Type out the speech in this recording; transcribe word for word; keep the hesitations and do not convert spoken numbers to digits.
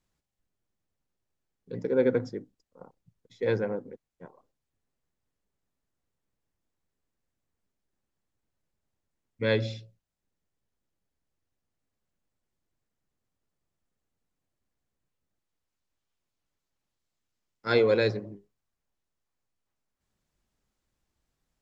انت كده كده كسبت. اشياء زي ما تمشي يعني. ماشي. ايوه لازم.